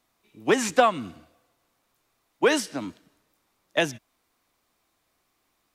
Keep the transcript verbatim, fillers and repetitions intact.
wisdom. Wisdom. As